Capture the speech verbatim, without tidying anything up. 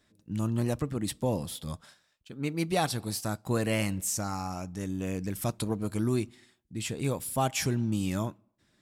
non, non gli ha proprio risposto. Cioè, mi, mi piace questa coerenza del, del fatto proprio che lui dice io faccio il mio,